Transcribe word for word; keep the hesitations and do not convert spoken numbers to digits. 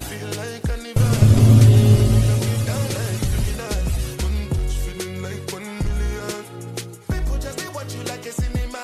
Feel like I never